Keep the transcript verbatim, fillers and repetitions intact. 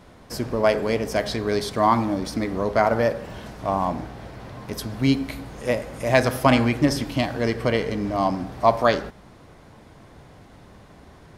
Super lightweight. It's actually really strong. You know, they used to make rope out of it. Um, it's weak. It, it has a funny weakness. You can't really put it in um, upright